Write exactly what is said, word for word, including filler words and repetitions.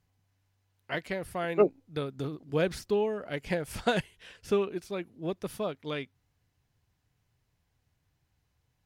I can't find oh. the, the web store. I can't find. So it's like, what the fuck? Like,